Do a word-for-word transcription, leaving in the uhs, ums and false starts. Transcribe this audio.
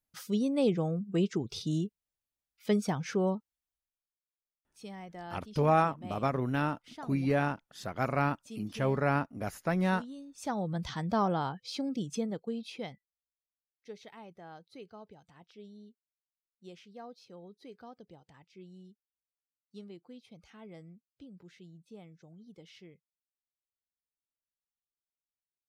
福音内容为主题，分享说：亲爱的弟兄姐妹，今天福音向我们谈到了兄弟间的规劝，这是爱的最高表达之一，也是要求最高的表达之一，因为规劝他人并不是一件容易的事。